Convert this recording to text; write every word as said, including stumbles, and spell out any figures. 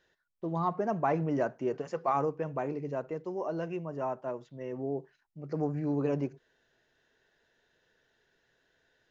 तो वहां पे ना बाइक मिल जाती है, तो ऐसे पहाड़ों पे हम बाइक लेके जाते हैं तो वो अलग ही मजा आता है उसमें। वो मतलब वो व्यू वगैरह दिख